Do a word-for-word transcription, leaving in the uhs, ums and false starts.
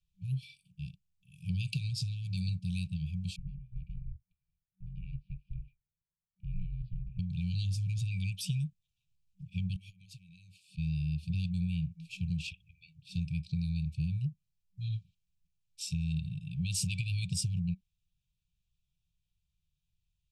ممكن مثلا اقعد يومين تلاتة محبش بحب لو انا هسافر مثلا جنوب سيناء، بحب اروح مثلا ايه في في دهب يومين، في شرم الشيخ يومين، في سانت كاترين يومين، فاهمني؟ مم. بس بس ده كده هوية السفر.